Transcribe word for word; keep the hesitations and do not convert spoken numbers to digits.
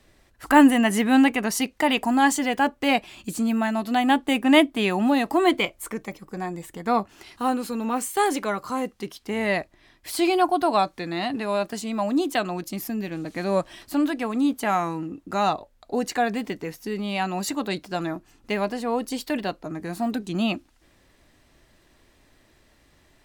不完全な自分だけどしっかりこの足で立って一人前の大人になっていくねっていう思いを込めて作った曲なんですけど、あのそのマッサージから帰ってきて不思議なことがあってね。で私今お兄ちゃんのお家に住んでるんだけど、その時お兄ちゃんがお家から出てて普通にあのお仕事行ってたのよ。で私お家一人だったんだけど、その時に